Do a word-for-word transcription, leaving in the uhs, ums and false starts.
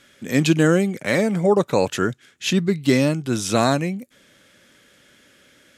engineering and horticulture, she began designing